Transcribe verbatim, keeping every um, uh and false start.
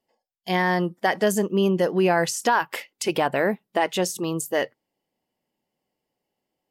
And that doesn't mean that we are stuck together. That just means that